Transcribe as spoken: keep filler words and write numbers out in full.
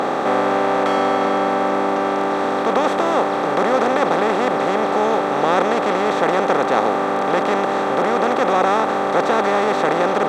तो दोस्तों, दुर्योधन ने भले ही भीम को मारने के लिए षड्यंत्र रचा हो, लेकिन दुर्योधन के द्वारा रचा गया ये षड्यंत्र